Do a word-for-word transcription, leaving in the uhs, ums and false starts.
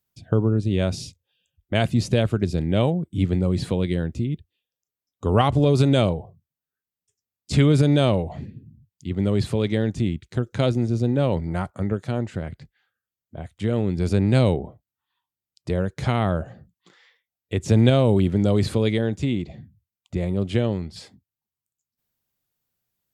Herbert is a yes. Matthew Stafford is a no, even though he's fully guaranteed. Garoppolo's a no. Tua is a no, even though he's fully guaranteed. Kirk Cousins is a no, not under contract. Mac Jones is a no. Derek Carr, it's a no, even though he's fully guaranteed. Daniel Jones,